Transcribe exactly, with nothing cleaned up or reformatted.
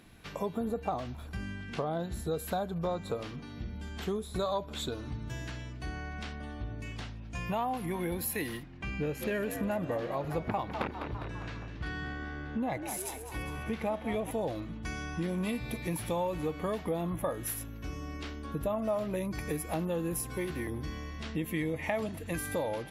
Open the pump, press the set button, choose the option. Now you will see the series number of the pump. Next, pick up your phone. You need to install the program first. The download link is under this video. If you haven't installed,